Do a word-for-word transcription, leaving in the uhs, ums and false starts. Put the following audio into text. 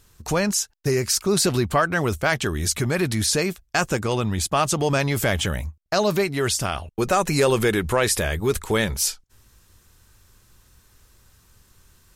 Quince, they exclusively partner with factories committed to safe, ethical, and responsible manufacturing. Elevate your style without the elevated price tag with Quince.